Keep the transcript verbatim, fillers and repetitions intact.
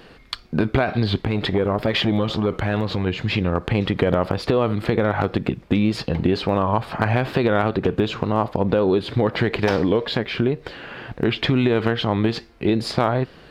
The platen is a pain to get off. Actually, most of the panels on this machine are a pain to get off. I still haven't figured out how to get these and this one off. I have figured out how to get this one off, although it's more tricky than it looks actually. There's two levers on this inside.